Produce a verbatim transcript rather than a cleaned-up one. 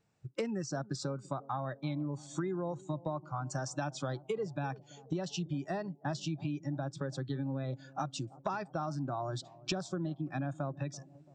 In this episode for our annual free roll football contest, that's right, it is back. The S G P and S G P and BetSports are giving away up to five thousand dollars just for making N F L picks